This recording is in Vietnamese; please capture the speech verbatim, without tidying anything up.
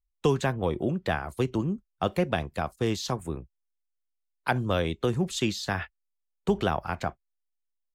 tôi ra ngồi uống trà với Tuấn ở cái bàn cà phê sau vườn. Anh mời tôi hút shisha, thuốc lào Ả Rập.